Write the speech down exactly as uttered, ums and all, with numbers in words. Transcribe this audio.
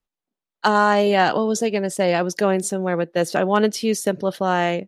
I, uh what was I gonna say? I was going somewhere with this. I wanted to simplify